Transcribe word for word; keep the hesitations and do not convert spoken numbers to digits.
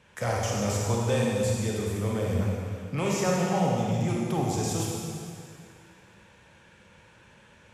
Caccio, nascondendosi dietro Filomena: noi siamo mobili di ottose e sospese.